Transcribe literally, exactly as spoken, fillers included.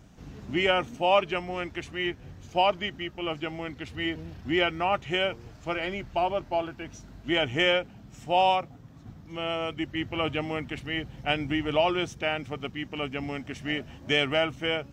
We are for Jammu and Kashmir, for the people of Jammu and Kashmir. We are not here for any power politics. We are here for uh, the people of Jammu and Kashmir, and we will always stand for the people of Jammu and Kashmir, their welfare,